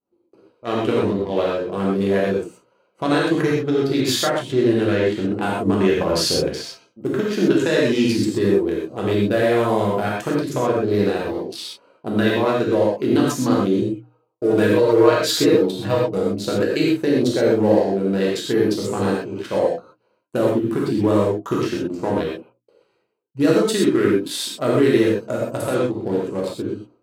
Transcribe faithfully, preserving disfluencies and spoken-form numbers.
I'm Jonathan Hollow. I'm the head of Financial Capabilities, Strategy and Innovation at Money Advice Service. The cushion are fairly easy to deal with. I mean, they are about twenty-five million adults, and they've either got enough money or they've got the right skills to help them so that if things go wrong and they experience a financial shock, they'll be pretty well cushioned from it. The other two groups are really a, a focal point for us.